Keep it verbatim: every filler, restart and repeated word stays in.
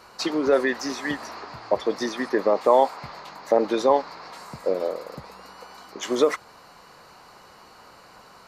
Si vous avez dix-huit, entre dix-huit et vingt ans, vingt-deux ans, euh, je vous offre